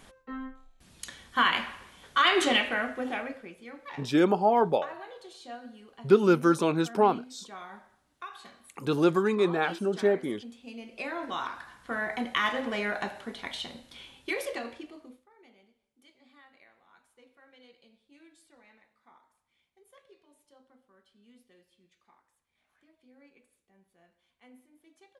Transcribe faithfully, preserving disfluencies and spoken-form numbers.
Hi, I'm Jennifer with Are We Crazy or What? Jim Harbaugh I wanted to show you a delivers on his promise. Jar options. Delivering a All national championship. Contain an airlock for an added layer of protection. Years ago, people who fermented didn't have airlocks. They fermented in huge ceramic crocks. And some people still prefer to use those huge crocks. They're very expensive, and since they typically